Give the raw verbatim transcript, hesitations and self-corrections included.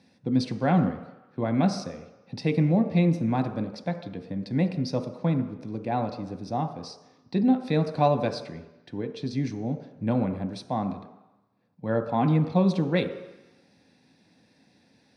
But Mister Brownrigg, who I must say, had taken more pains than might have been expected of him to make himself acquainted with the legalities of his office, did not fail to call a vestry, to which, as usual, no one had responded. Whereupon he imposed a rate